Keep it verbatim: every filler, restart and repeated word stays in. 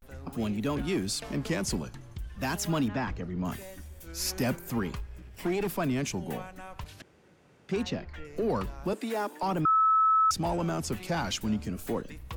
one you don't use and cancel it. That's money back every month. Step three, create a financial goal. Paycheck, or let the app automate small amounts of cash when you can afford it.